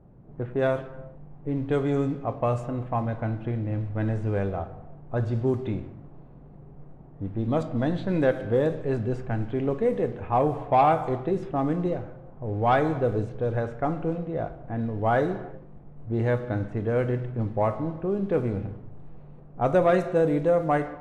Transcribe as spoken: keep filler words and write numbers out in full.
If we are interviewing a person from a country named Venezuela or Djibouti, we must mention that where is this country located, how far it is from India, why the visitor has come to India, and why we have considered it important to interview him. Otherwise, the reader might